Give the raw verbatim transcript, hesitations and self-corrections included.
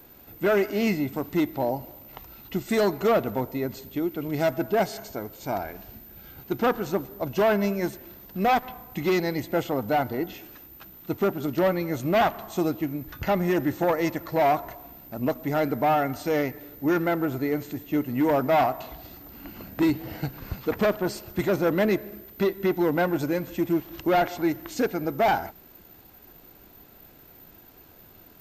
very easy for people to feel good about the Institute, and we have the desks outside. The purpose of, of joining is not to gain any special advantage. The purpose of joining is not so that you can come here before eight o'clock and look behind the bar and say, we're members of the Institute and you are not. The, the purpose, because there are many pe people who are members of the Institute who, who actually sit in the back.